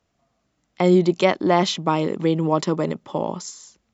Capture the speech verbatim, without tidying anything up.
and you get lashed by rainwater when IT pours